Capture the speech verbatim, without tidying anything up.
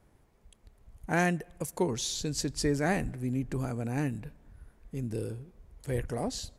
And of course, since it says and, we need to have an and in the where clause.